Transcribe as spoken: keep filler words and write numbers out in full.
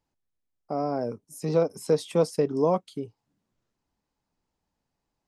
Ah, você já você assistiu a série Loki?